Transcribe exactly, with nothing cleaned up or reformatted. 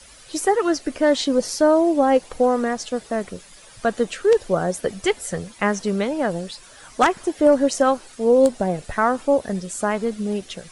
She said it was because she was so like poor Master Frederick, but the truth was that Dixon, as do many others, liked to feel herself ruled by a powerful and decided nature.